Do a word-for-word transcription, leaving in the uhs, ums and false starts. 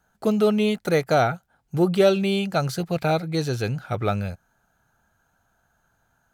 कुंडनी ट्रेकआ बुग्यालनि गांसोफोथार गेजेरजों हाबलाङो।